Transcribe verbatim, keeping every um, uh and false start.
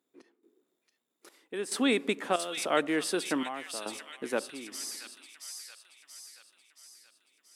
It is sweet because our dear sister Martha is at peace.